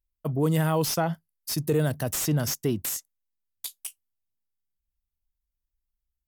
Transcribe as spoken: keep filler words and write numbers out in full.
bụ onye Hausa sitere na Katsina steeti.